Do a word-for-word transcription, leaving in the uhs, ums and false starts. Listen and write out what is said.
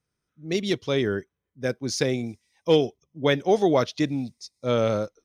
maybe a player that was saying, oh, when Overwatch didn't uh,